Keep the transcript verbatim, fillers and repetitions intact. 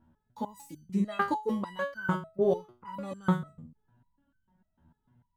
Kọfị dị n'akụkụ mgbanaka abụọ anụnụ anụnụ.